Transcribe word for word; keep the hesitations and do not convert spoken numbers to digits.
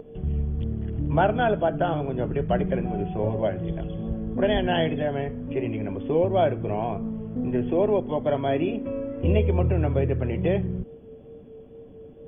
மறுநாள் பார்த்தா அவன் கொஞ்சம் அப்படியே படிக்கிறது கொஞ்சம் சோர்வா எழுதிட்டான். உடனே என்ன ஆயிடுச்சாமே, சரி இன்னைக்கு நம்ம சோர்வா இருக்கிறோம், இந்த சோர்வை போக்குற மாதிரி இன்னைக்கு மட்டும் நம்ம இது பண்ணிட்டு